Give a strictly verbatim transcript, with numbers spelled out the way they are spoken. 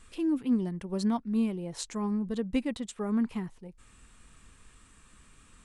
King of England was not merely a strong but a bigoted Roman Catholic.